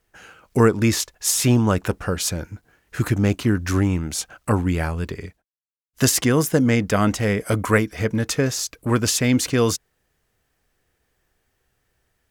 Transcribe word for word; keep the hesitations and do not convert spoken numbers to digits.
or at least seem like the person who could make your dreams a reality. The skills that made Dante a great hypnotist were the same skills